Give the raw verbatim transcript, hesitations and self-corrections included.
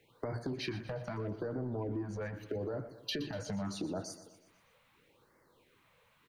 وقتی شرکت عملکرد مالی ضعیف دارد چه کسی مسئول است؟